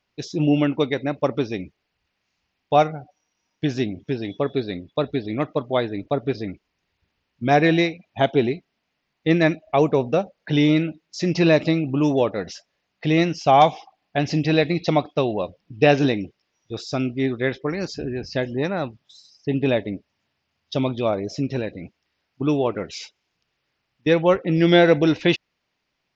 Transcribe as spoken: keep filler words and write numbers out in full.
इस मूवमेंट को कहते हैं परपिजिंग, परपिजिंग, पिजिंग, परपिजिंग, परपिजिंग, not परपॉइजिंग, परपिजिंग. Merrily, happily, in and out of the clean, scintillating blue waters. Clean, साफ and scintillating, चमकता हुआ. Dazzling, जो सन की रेड्स पड़ रही है, सेट है ना, scintillating, चमक जो आ रही है, scintillating. Blue waters. There were innumerable fish.